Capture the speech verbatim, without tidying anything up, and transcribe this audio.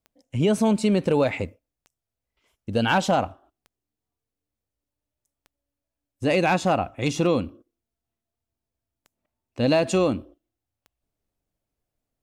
هي سنتيمتر واحد. إذا عشرة زائد عشرة عشرون، ثلاثون،